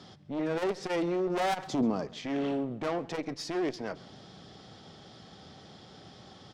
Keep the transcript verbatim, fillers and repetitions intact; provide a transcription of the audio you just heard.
You know, they say you laugh too much, you don't take it serious enough.